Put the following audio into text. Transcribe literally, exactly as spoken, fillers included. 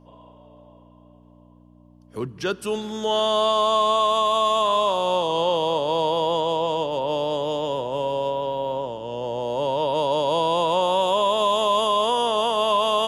حجة الله